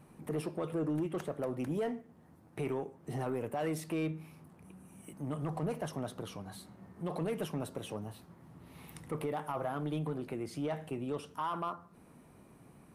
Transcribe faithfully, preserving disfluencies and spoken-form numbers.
tres o cuatro eruditos te aplaudirían, pero la verdad es que no, no conectas con las personas, no conectas con las personas. Creo que era Abraham Lincoln el que decía que Dios ama